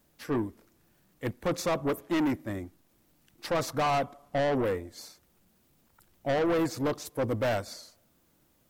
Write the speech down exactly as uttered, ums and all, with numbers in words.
truth. It puts up with anything. Trust God always. Always looks for the best.